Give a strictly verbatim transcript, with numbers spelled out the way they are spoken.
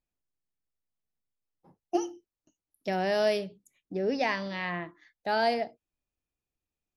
Trời ơi, dữ dằn à. Trời,